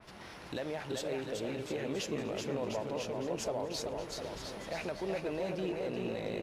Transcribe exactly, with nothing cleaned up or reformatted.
لم يحدث اي تغيير فيها، مش من ألفين وأربعتاشر، من سبعة وتسعين. احنا كنا بننادي ان